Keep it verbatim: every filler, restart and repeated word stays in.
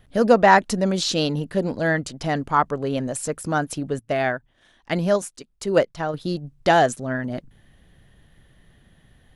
He'll go back to the machine he couldn't learn to tend properly in the six months he was there, and he'll stick to it till he does learn it.